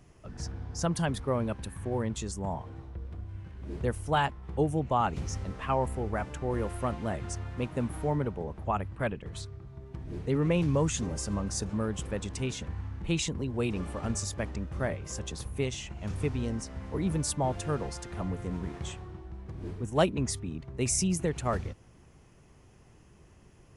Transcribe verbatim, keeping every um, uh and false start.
bugs, sometimes growing up to four inches long. Their flat, oval bodies and powerful raptorial front legs make them formidable aquatic predators. They remain motionless among submerged vegetation, patiently waiting for unsuspecting prey such as fish, amphibians, or even small turtles to come within reach. With lightning speed, they seize their target,